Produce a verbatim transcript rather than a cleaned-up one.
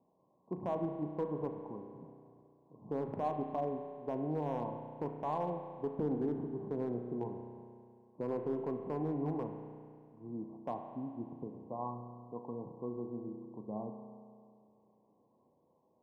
Tu sabes de todas as coisas. O Senhor sabe, Pai, da minha total dependência do Senhor nesse momento. Eu não tenho condição nenhuma de estar aqui, de dispensar. Eu conheço todas as minhas dificuldades.